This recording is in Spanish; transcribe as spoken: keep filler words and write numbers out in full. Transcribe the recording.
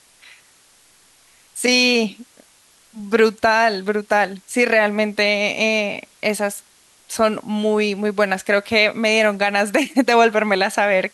Sí, brutal, brutal. Sí, realmente eh, esas son muy, muy buenas. Creo que me dieron ganas de, de volvérmelas a ver.